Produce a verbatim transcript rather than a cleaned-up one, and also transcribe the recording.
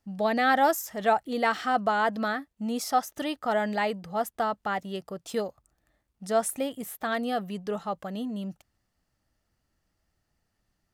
बनारस र इलाहाबादमा निशस्त्रीकरणलाई ध्वस्त पारिएको थियो, जसले स्थानीय विद्रोह पनि निम्त्यायो।